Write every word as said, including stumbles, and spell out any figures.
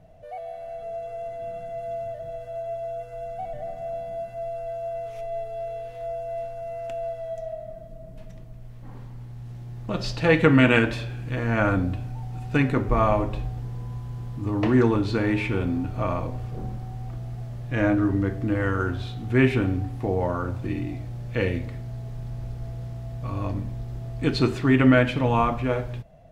Let's take a minute and think about the realization of Andrew McNair's vision for the egg. Um, it's a three-dimensional object.